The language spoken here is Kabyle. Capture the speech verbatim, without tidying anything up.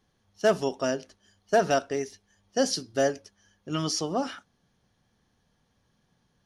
tabuqalt, tabaqit, tasebbalt, lmesbeḥ.